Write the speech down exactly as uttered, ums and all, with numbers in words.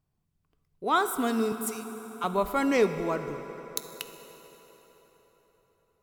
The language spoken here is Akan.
Once manunti, abofra no ebuado.